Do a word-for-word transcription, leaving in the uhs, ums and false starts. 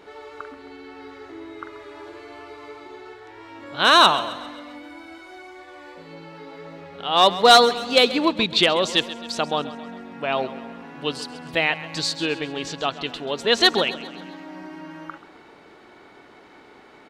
Wow. Oh, uh, well, yeah, you would be jealous if someone, well, was that disturbingly seductive towards their sibling.